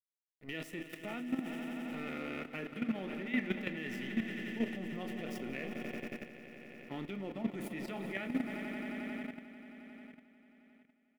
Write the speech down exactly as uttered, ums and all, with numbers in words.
Eh bien, cette femme euh, a demandé l'euthanasie pour convenance personnelle en demandant que ses organes